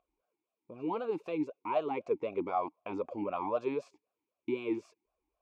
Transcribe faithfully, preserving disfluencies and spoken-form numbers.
one of the things I like to think about as a pulmonologist is